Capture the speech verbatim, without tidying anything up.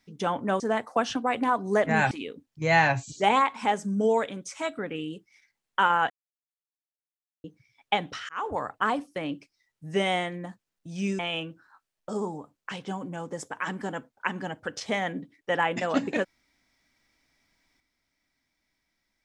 don't know to that question right now. Let yeah. me to you. Yes. That has more integrity uh, and power, I think, than you saying, oh, I don't know this, but I'm going to, I'm going to pretend that I know it, because